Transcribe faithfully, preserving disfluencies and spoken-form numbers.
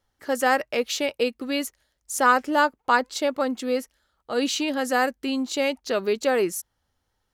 एक हजार एकशें एकवीस, सात लाख पांचशें पंचवीस, अंयशीं हजार तिनशें चवेचाळीस